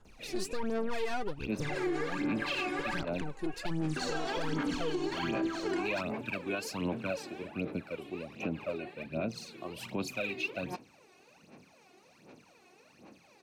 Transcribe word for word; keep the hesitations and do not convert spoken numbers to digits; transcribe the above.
Is there no way out of it? I'll continue to Trebuia, trebuia să înlocuiască vârful pe cărbune centrale pe gaz. Am scos aici